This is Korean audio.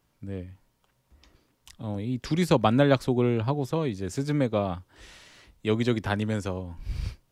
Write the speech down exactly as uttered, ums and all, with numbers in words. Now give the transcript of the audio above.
네. 어, 이 둘이서 만날 약속을 하고서 이제 스즈메가 여기저기 다니면서